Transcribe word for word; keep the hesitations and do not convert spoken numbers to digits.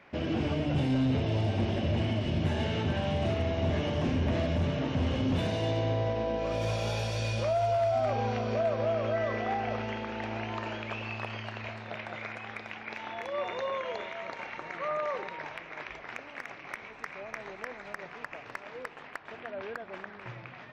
la viola con un